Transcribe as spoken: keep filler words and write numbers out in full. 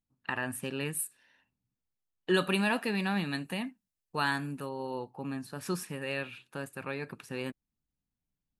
aranceles, lo primero que vino a mi mente cuando comenzó a suceder todo este rollo, que pues evidentemente